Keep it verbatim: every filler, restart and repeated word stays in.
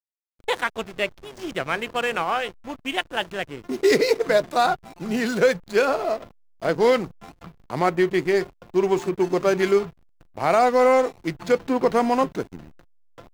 কাকতিটা কি জি জামালি করে নহয় মোৰ বিৰাট লাজ লাগে বেটা নির্লজ্জ এখন আমার ডিউটিকে তোর বস্তু তোর কথাই দিল ভাড়া ঘরের ইজ্জত তোর কথা মনত রাখিবি